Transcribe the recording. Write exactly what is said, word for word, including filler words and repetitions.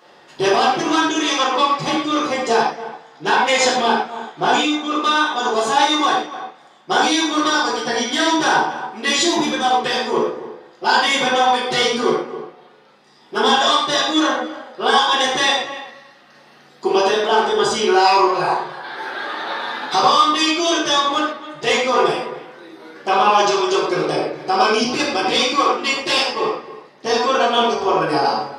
Dewa Manduri berkong kentur kenca. Nakne sama magi kurma baru kasai moy. Magi kurma bagi tadi nyauta. Ndesu bi benau tekur. Ladi benau tekur. Nama dong tekur la ada te. Kumate berarti masih laur lah. Habang tekur tekur tekur nih. Tamang jom jom kerja. Tamang ngipit ba tekur ni tekur. Tekur dan non kepor berjalan.